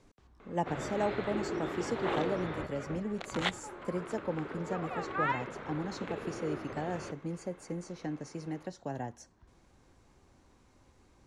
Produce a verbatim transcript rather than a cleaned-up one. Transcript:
La parcel·la ocupa una superfície total de vint-i-tres mil vuit-cents tretze coma quinze metres quadrats, amb una superfície edificada de set mil set-cents seixanta-sis metres quadrats.